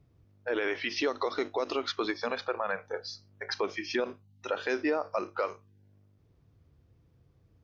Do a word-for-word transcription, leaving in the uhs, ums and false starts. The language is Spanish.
El edificio acoge cuatro exposiciones permanentes: Exposición Tragedia Alcalá.